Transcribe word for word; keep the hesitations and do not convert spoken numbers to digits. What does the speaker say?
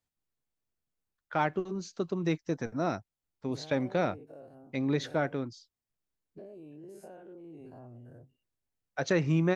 Cartoons तो तुम देखते थे ना, तो उस टाइम का इंग्लिश कार्टून्स। नहीं इंग्लिश वाला नहीं देखा मैंने। अच्छा, ही